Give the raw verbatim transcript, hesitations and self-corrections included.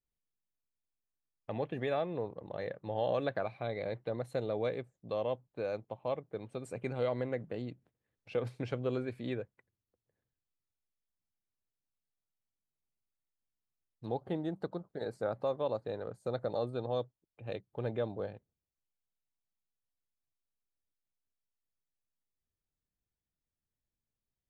انا ما كنتش بعيد عنه. ما ما هو اقول لك على حاجه، يعني انت مثلا لو واقف ضربت انتحرت، المسدس اكيد هيقع منك بعيد، مش هف- مش هيفضل لازق في ايدك. ممكن دي انت كنت سمعتها غلط يعني، بس انا كان قصدي ان هو هيكون جنبه يعني.